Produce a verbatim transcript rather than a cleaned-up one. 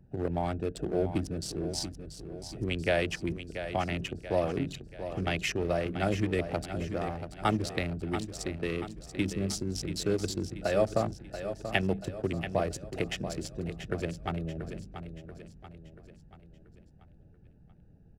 A reminder to all businesses who engage with financial flows to make sure they know who their customers are, understand the risks of their businesses and services that they offer, and look to put in place protection systems to prevent money laundering.